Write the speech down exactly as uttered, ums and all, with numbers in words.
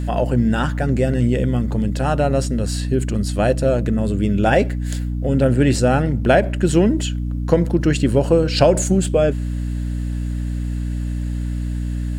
Auch im Nachgang gerne hier immer einen Kommentar da lassen, das hilft uns weiter, genauso wie ein Like. Und dann würde ich sagen, bleibt gesund, kommt gut durch die Woche, schaut Fußball.